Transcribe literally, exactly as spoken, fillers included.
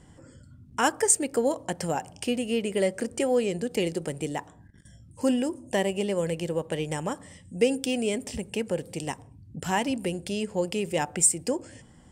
ಆಕಸ್ಮಿಕವೋ ಅಥವಾ ಕಿಡಿಗೇಡಿಗಳ ಕೃತ್ಯವೋ ಎಂದು ತಿಳಿದು ಬಂದಿಲ್ಲ. ಹುಲ್ಲು ತರಗೆಲೆ ಒಣಗಿರುವ ಪರಿಣಾಮ ಬೆಂಕಿ ನಿಯಂತ್ರಣಕ್ಕೆ ಬರುತ್ತಿಲ್ಲ. ಭಾರೀ ಬೆಂಕಿ ಹೊಗೆ ವ್ಯಾಪಿಸಿದ್ದು